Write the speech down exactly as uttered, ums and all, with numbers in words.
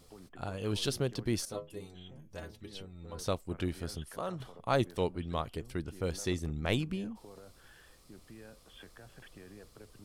Uh, it was just meant to be something that Mitch and myself would do for some fun. I thought we might get through the first season, maybe.